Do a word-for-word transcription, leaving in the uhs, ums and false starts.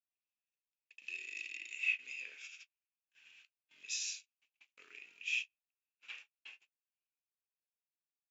they may have misarranged.